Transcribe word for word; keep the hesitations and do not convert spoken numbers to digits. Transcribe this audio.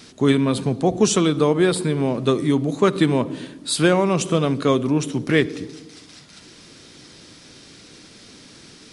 kojima smo pokušali da objasnimo da i obuhvatimo sve ono što nam kao društvu preti.